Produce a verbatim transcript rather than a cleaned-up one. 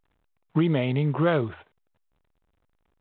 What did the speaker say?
remain in growth.